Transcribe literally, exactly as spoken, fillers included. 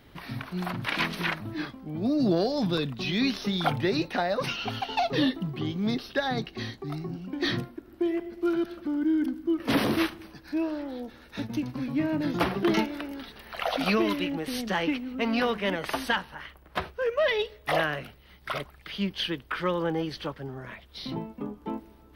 Ooh, all the juicy details. Big mistake. Oh, I think Rihanna's bad. Your big mistake, and you're gonna suffer. Who, me? No, that putrid, crawling, eavesdropping roach.